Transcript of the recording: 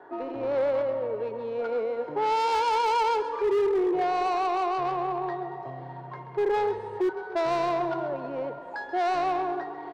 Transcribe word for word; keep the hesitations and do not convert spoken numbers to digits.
древних от Кремля просыпается